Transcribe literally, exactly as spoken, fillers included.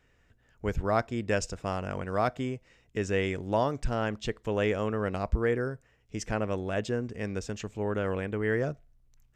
with Rocky DeStefano. And Rocky is a longtime Chick-fil-A owner and operator. He's kind of a legend in the Central Florida, Orlando area.